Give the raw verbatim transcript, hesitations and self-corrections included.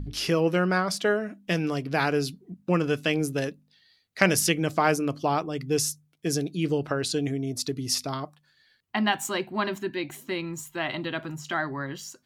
kill their master. And like, that is one of the things that kind of signifies in the plot, like this is an evil person who needs to be stopped. And that's like one of the big things that ended up in Star Wars.